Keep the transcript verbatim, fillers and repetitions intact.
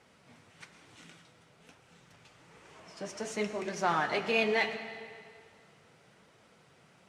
It's just a simple design. Again, that